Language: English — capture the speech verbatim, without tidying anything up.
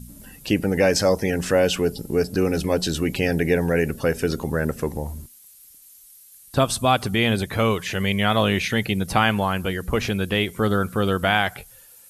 keeping the guys healthy and fresh with, with doing as much as we can to get them ready to play a physical brand of football. Tough spot to be in as a coach. I mean, not only are you shrinking the timeline, but you're pushing the date further and further back.